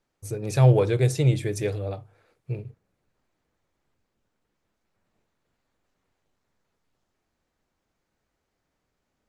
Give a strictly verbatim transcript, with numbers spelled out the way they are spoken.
子，你像我就跟心理学结合了，嗯。